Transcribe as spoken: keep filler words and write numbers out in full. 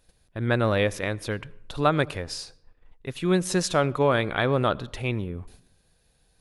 And Menelaus answered, Telemachus, if you insist on going, I will not detain you.